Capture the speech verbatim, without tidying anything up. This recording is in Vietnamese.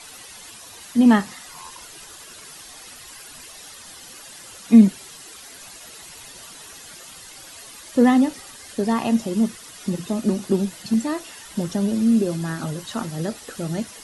Nhưng mà ừm. Thực ra nhá, thực ra em thấy một một trong đúng đúng, chính xác, một trong những điều mà ở lớp chọn và lớp thường ấy